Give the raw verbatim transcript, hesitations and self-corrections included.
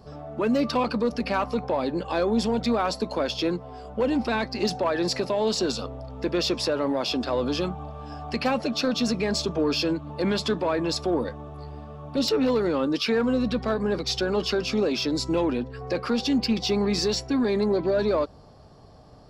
When they talk about the Catholic Biden, I always want to ask the question, what in fact is Biden's Catholicism? The bishop said on Russian television. The Catholic Church is against abortion, and Mister Biden is for it. Bishop Hilarion, the chairman of the Department of External Church Relations, noted that Christian teaching resists the reigning liberal ideology